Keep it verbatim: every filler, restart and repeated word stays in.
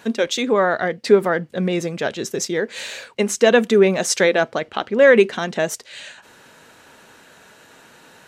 and Tochi, who are, are two of our amazing judges this year, instead of doing a straight up like popularity contest,